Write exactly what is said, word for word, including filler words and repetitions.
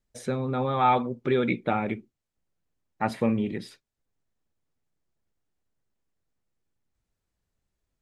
Ação não é algo prioritário às famílias.